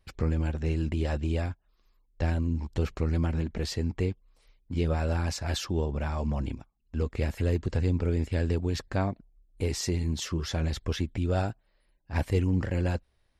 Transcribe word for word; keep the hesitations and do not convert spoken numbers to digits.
los problemas del día a día, tantos problemas del presente, llevadas a su obra homónima. Lo que hace la Diputación Provincial de Huesca es, en su sala expositiva, hacer un relato